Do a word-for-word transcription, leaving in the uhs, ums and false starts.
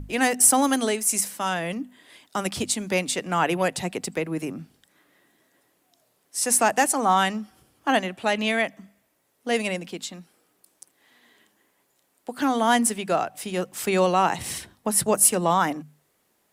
You know, Solomon leaves his phone on the kitchen bench at night. He won't take it to bed with him. It's just like, that's a line. I don't need to play near it. Leaving it in the kitchen. What kind of lines have you got for your for your life? What's what's your line?